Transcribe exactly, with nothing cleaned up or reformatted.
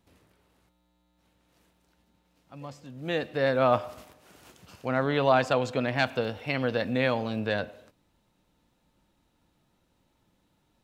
I must admit that uh, when I realized I was going to have to hammer that nail in that